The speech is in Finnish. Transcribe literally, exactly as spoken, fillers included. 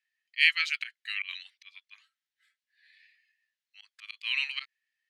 Ei väsytä kyllä, mutta tota... Mutta tota on ollut vähän...